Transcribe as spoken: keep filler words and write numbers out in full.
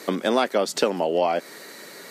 Um, and like I was telling my wife,